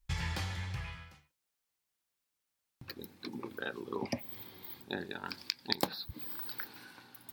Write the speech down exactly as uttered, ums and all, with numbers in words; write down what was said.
Move that a little. There you are. Thanks.